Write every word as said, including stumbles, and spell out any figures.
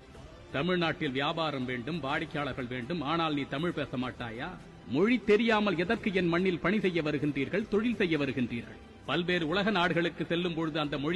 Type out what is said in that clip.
தமிழ்நாட்டில் வியாபாரம் வேண்டும், வாடிக்கையாளர்கள் வேண்டும். ஆனால் நீ தமிழ் பேச மாட்டாயா? மொழி தெரியாமல் எதற்கு என் மண்ணில் பணி செய்ய வருகின்றீர்கள், தொழில் செய்ய வருகின்றீர்கள்? பல்வேறு உலக நாடுகளுக்கு செல்லும் பொழுது அந்த மொழி